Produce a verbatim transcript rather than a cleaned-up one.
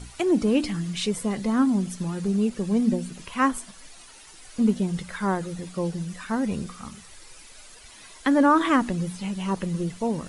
In the daytime she sat down once more beneath the windows of the castle, and began to card with her golden carding comb. And then all happened as it had happened before.